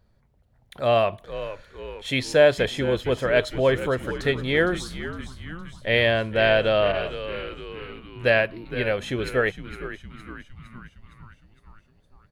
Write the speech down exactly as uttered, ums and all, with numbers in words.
Uh, she says that she was with her ex-boyfriend for ten years, and that uh, that you know she was very